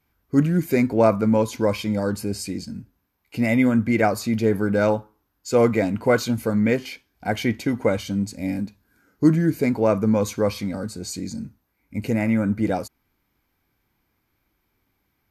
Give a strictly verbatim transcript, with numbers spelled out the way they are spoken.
Who do you think will have the most rushing yards this season? Can anyone beat out C J Verdell? So again, question from Mitch, actually two questions, and who do you think will have the most rushing yards this season? And can anyone beat out